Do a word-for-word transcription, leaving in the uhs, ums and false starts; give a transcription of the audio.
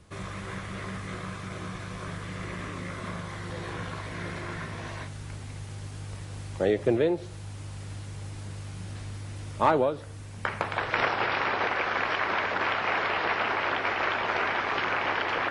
Are you convinced? I was.